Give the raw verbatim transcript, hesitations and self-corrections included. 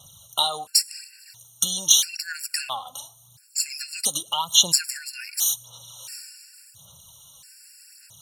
out being of God to the actions of your life.